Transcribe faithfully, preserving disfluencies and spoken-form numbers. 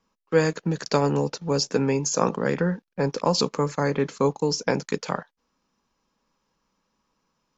Greg McDonald was the main songwriter, and also provided vocals and guitar.